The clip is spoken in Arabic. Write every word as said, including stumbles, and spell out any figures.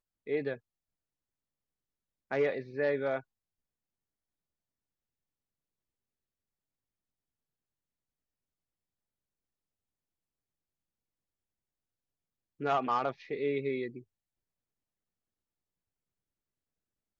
ايه ده؟ هي ازاي بقى؟ لا، ما اعرفش ايه هي دي.